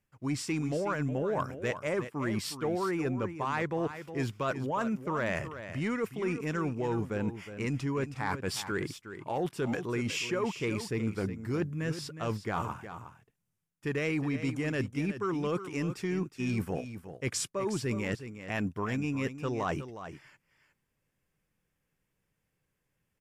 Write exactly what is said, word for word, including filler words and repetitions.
We see we more, see and more, more and more that every, that every story in the Bible, in the Bible is but is one but thread, thread, beautifully, beautifully interwoven, interwoven into a into tapestry, a tapestry ultimately, ultimately showcasing, showcasing the goodness, goodness of God. Of God. Today, Today we begin we a begin deeper, a deeper look, look into, into evil, evil, exposing, exposing it and bringing, and bringing it to light. It to light.